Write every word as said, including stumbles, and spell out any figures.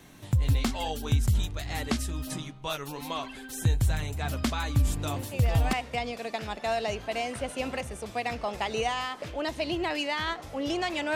And they always keep an attitude till you butter them up. Since I ain't gotta buy you stuff. Sí, de verdad, este año creo que han marcado la diferencia. Siempre se superan con calidad. Una feliz Navidad, un lindo año nuevo.